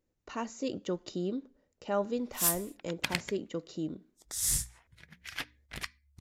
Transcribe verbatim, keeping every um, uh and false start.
Parsick Joaquim, Kelvin Tan and Parsick Joaquim.